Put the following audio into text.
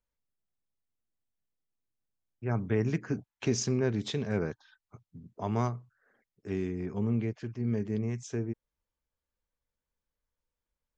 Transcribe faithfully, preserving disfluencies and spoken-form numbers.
Ya belli kı- kesimler için evet, ama e, onun getirdiği medeniyet seviyesi